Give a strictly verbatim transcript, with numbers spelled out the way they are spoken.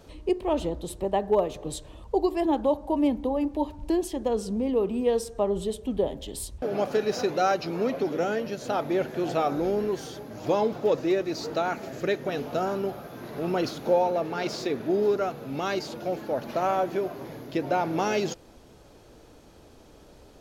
e projetos pedagógicos. O governador comentou a importância das melhorias para os estudantes. Uma felicidade muito grande saber que os alunos vão poder estar frequentando uma escola mais segura, mais confortável, que dá mais